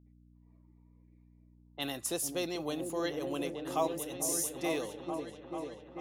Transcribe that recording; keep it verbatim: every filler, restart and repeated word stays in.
and anticipating waiting for it, and when it comes, it's still